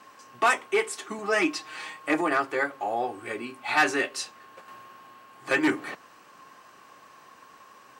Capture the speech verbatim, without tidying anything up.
But it's too late. Everyone out there already has it. The nuke.